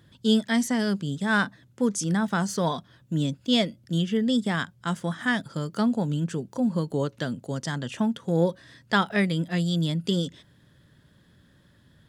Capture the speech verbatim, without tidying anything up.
因埃塞俄比亚、布吉纳法索、缅甸、尼日利亚、阿富汗和刚果民主共和国等国家的冲突，到二零二一年底，